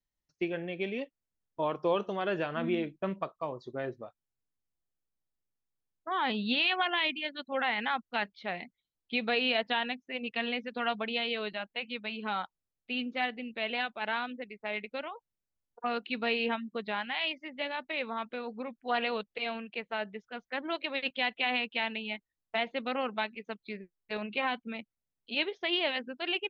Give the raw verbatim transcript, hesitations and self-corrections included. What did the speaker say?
मस्ती करने के लिए। और तो और तुम्हारा जाना भी हम्म। एकदम पक्का हो चुका है इस बार। हाँ, ये वाला आइडिया जो थोड़ा है ना आपका अच्छा है, कि भाई अचानक से निकलने से थोड़ा बढ़िया ये हो जाता है कि भाई हाँ, तीन चार दिन पहले आप आराम से डिसाइड करो अ, कि भाई हमको जाना है इस इस जगह पे, वहां पे वो ग्रुप वाले होते हैं उनके साथ डिस्कस कर लो कि भाई क्या क्या है क्या नहीं है, पैसे भरो और बाकी सब चीजें उनके हाथ में। ये भी सही है वैसे तो, लेकिन